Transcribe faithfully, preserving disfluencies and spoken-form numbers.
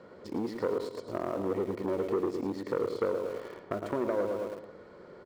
East Coast. Uh, New Haven, Connecticut is East Coast. So uh, twenty dollars